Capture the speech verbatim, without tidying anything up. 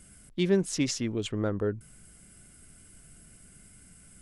Even Sisi was remembered.